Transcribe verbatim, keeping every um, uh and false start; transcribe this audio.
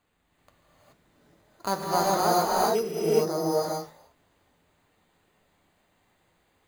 Адвокат Егорова.